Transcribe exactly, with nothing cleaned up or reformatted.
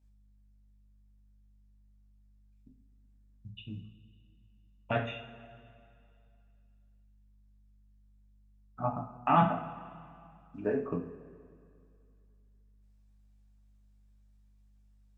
अच्छा। अच्छा। हाँ हाँ हाँ हाँ, बिल्कुल।